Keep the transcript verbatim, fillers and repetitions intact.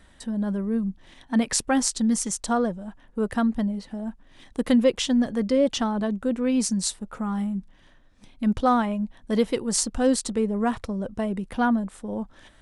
to another room, and expressed to Missus Tulliver, who accompanied her, the conviction that the dear child had good reasons for crying, implying that if it was supposed to be the rattle that baby clamoured for,